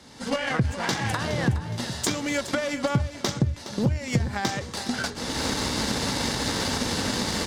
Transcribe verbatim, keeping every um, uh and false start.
Do me a favor, wear your hat.